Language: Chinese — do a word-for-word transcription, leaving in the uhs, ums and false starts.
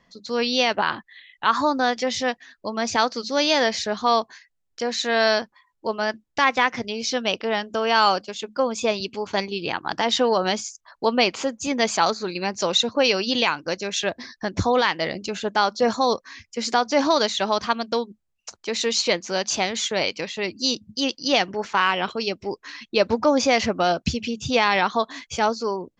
组作业吧。然后呢，就是我们小组作业的时候，就是我们大家肯定是每个人都要就是贡献一部分力量嘛。但是我们我每次进的小组里面，总是会有一两个就是很偷懒的人，就是到最后就是到最后的时候，他们都就是选择潜水，就是一一一言不发，然后也不也不贡献什么 P P T 啊，然后小组